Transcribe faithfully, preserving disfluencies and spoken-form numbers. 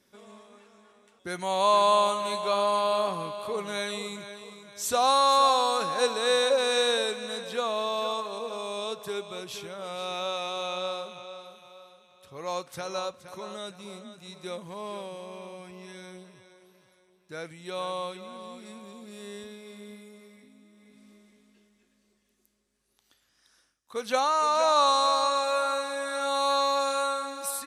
به ما نگاه کن ای ساحل نجات بشر، تو را طلب کند این دیده های دریایی. کجاست